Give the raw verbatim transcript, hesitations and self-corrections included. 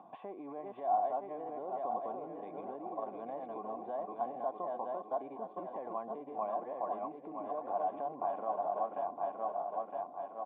असे इव्हेंट जे आसात ते दर कंपनीन रेग्युलरी ऑर्गनायज करूंक जाय आनी ताचो फकत एकूच डिसएडवांटेज म्हळ्यार थोडे दीस तूं तुज्या घराच्यान भायर रावता भायर रावता भायर रावता